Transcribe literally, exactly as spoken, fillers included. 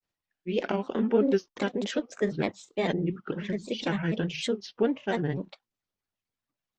Wie auch im Bundesdatenschutzgesetz werden die Begriffe Sicherheit und Schutz bunt verwendet.